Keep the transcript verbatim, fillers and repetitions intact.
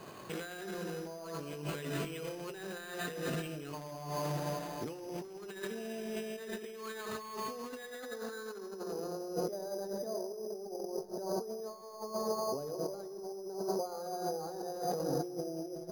عباد الله يكبرونها تكبيرا يوفون بالنذر ويخافون يوما كان شره مستطيرا ويطعمون الطعام على حبه